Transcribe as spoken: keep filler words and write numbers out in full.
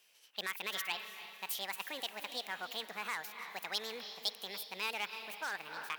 remarked the magistrate, that she was acquainted with the people who came to her house, with the women, the victims, the murderer, with all of them, in fact.